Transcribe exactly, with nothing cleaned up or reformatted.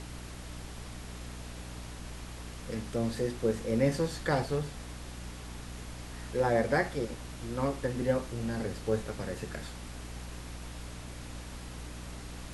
Entonces, pues en esos casos, la verdad que no tendría una respuesta para ese caso.